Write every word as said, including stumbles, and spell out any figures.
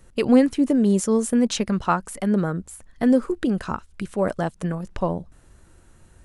It went through the measles and the chickenpox and the mumps and the whooping cough before it left the North Pole.